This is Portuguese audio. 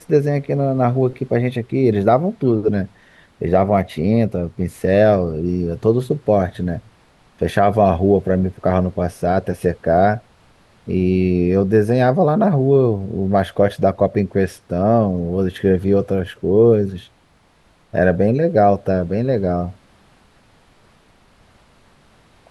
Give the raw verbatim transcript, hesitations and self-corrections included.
esse desenho aqui na, na rua aqui pra gente aqui. Eles davam tudo, né? Eles davam a tinta, o pincel e todo o suporte, né? Fechavam a rua pra mim pro carro não passar até secar. E eu desenhava lá na rua o mascote da Copa em questão, ou escrevia outras coisas. Era bem legal, tá? Bem legal.